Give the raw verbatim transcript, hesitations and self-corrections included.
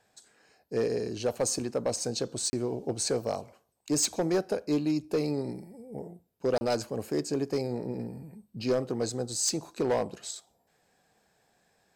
é, já facilita bastante, é possível observá-lo. Esse cometa, ele tem, por análise que foram feitas, ele tem um diâmetro mais ou menos de cinco quilômetros.